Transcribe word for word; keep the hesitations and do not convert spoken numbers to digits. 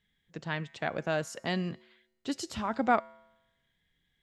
the time to chat with us and just to talk about